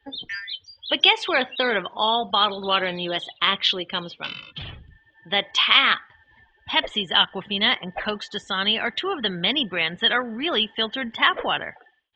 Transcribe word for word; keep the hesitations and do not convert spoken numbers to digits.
But guess where a third of all bottled water in the U S actually comes from? The tap. Pepsi's Aquafina and Coke's Dasani are two of the many brands that are really filtered tap water.